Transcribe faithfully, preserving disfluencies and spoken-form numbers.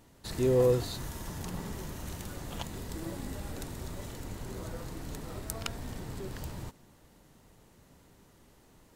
Skills.